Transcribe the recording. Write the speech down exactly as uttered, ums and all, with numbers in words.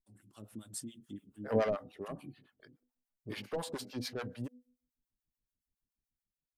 plus pragmatique et plus... Et voilà, tu vois. Et je pense que ce qui serait bien